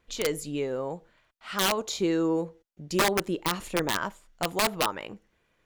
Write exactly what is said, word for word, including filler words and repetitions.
teaches you how to deal with the aftermath of love bombing.